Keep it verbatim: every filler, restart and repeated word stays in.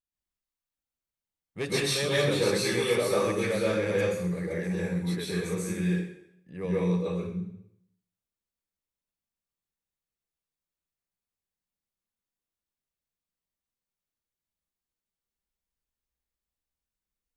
Ve Ve çıkmaya çıkmaya başladık. başladık. Dedik şu Yoksa anda güzel bir hayat mı bekler? Yani bu şey nasıl bir yol alalım?